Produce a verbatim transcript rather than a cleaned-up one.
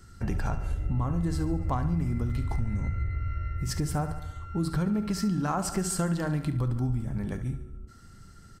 दिखा, मानो जैसे वो पानी नहीं बल्कि खून हो। इसके साथ उस घर में किसी लाश के सड़ जाने की बदबू भी आने लगी।